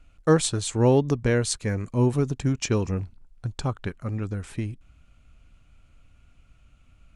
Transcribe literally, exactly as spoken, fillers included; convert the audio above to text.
Ursus rolled the bearskin over the two children and tucked it under their feet.